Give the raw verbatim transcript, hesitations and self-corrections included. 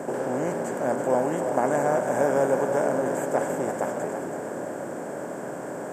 معناها هذا لابد أن يفتح فيه تحقيق.